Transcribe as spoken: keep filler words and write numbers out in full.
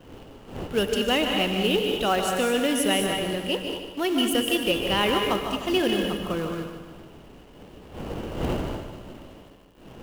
প্ৰতিবাৰ হেমলিৰ toy ষ্ট'ৰলৈ যোৱাৰ লগে লগে মই নিজকে ডেকা আৰু শক্তিশালী অনুভৱ কৰোঁ।